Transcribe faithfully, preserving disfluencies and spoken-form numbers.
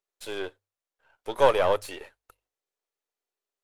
是不够了解。